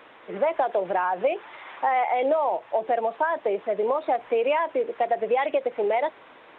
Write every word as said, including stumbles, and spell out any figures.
δέκα το βράδυ, ενώ ο θερμοστάτης σε δημόσια κτίρια κατά τη διάρκεια της ημέρας